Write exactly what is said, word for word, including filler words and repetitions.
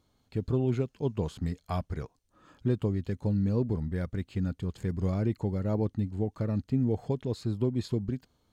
ќе продолжат од осми април. Летовите кон Мелбурн беа прекинати од февруари, кога работник во карантин во хотел се здоби со брит